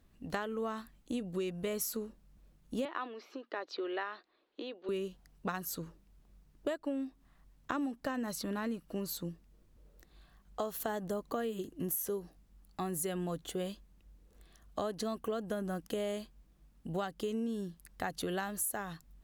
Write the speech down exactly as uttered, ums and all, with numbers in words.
Dalua ibue besu ye amu sikatiola ibue kpansu kpekun amu cas national kunsu ofa dokoye nso onzemotchue ojran clore dandan ke buakeni katiola nsa